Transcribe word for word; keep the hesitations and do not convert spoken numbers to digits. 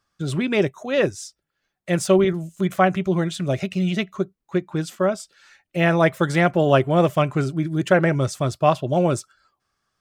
is we made a quiz. And so we'd, we'd find people who are interested, like, hey, can you take a quick, quick quiz for us? And like, for example, like one of the fun quizzes, we, we try to make them as fun as possible. One was,